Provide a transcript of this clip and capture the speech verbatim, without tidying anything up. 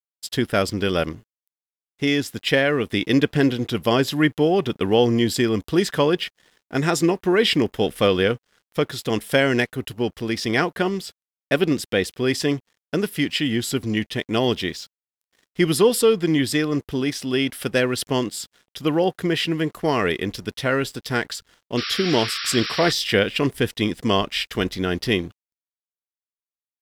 two thousand eleven. He is the chair of the Independent Advisory Board at the Royal New Zealand Police College and has an operational portfolio focused on fair and equitable policing outcomes, evidence-based policing, and the future use of new technologies. He was also the New Zealand Police lead for their response to the Royal Commission of Inquiry into the terrorist attacks on two mosques in Christchurch on fifteenth March twenty nineteen.